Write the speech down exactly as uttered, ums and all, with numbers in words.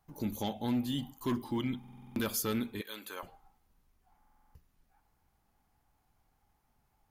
Comprend Andy Colquhoun, Anderson et Hunter.